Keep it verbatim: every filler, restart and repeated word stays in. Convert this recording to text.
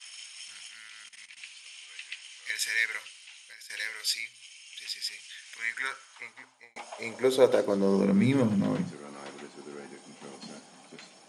El cerebro, el cerebro, sí, sí, sí, sí. Porque inclu- inclu- incluso hasta cuando dormimos, ¿no?